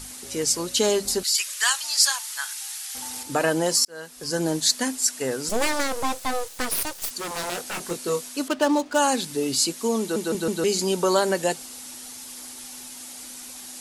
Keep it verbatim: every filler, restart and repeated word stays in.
Те случаются всегда внезапно. Баронесса Зонненштадтская знала об этом по собственному опыту, и потому каждую секунду жизни была наготове.